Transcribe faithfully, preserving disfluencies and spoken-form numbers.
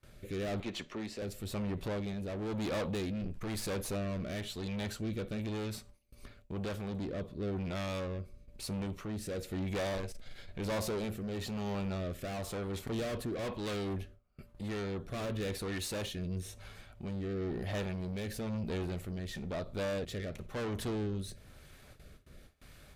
I'll get your presets for some of your plugins. I will be updating presets um actually next week, I think it is. We'll definitely be uploading uh some new presets for you guys. There's also information on uh, file servers for y'all to upload your projects or your sessions when you're having me mix them. There's information about that. Check out the Pro Tools.